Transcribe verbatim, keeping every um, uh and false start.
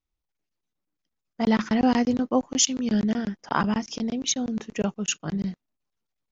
بالاخره باید اینو بکشیم یا نه؟ تا ابد که نمیشه اون تو جا خوش کنه